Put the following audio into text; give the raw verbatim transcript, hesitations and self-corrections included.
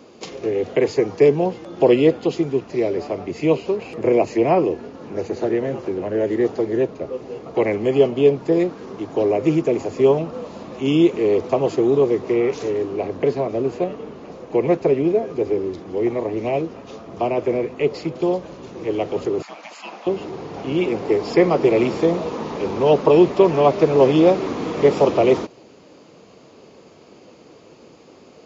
eh, presentemos proyectos industriales ambiciosos relacionados necesariamente de manera directa o indirecta con el medio ambiente y con la digitalización y eh, estamos seguros de que eh, las empresas andaluzas, con nuestra ayuda desde el gobierno regional, van a tener éxito en la consecución de fondos y en que se materialicen en nuevos productos, nuevas tecnologías que fortalezcan